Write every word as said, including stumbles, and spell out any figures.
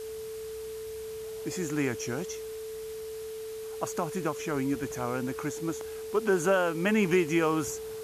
This is Lea Church. I started off showing you the tower and the Christmas, but there's uh, many videos